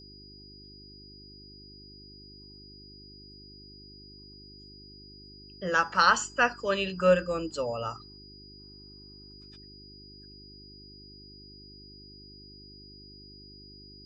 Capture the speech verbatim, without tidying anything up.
La pasta con il gorgonzola.